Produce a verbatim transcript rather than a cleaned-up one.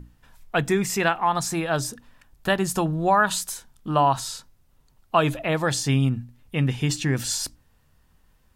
I do see that honestly as that is the worst loss I've ever seen in the history of sport.